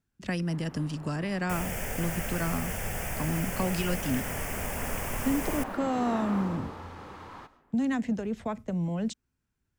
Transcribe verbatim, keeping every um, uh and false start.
Intra imediat în vigoare, era lovitura ca, un, ca o ghilotină. Pentru că noi ne-am fi dorit foarte mult